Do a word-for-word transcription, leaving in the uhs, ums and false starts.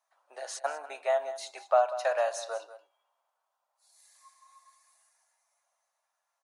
The sun began its departure as well.